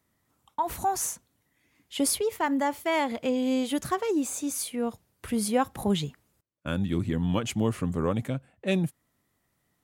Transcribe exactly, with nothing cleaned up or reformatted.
En France. Je suis femme d'affaires et je travaille ici sur plusieurs projets. And you'll hear much more from Veronica in